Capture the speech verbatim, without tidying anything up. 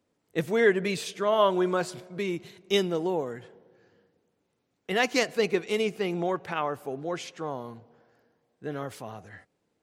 If we are to be strong, we must be in the Lord. And I can't think of anything more powerful, more strong than our Father.